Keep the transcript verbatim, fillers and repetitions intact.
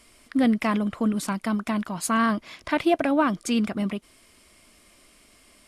เงินการลงทุนอุตสาหกรรมการก่อสร้างถ้าเทียบระหว่างจีนกับอเมริกา